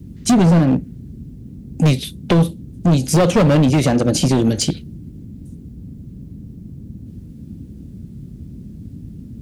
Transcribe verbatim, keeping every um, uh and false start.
基本上你都你只要出了门，你就想怎么骑就怎么骑。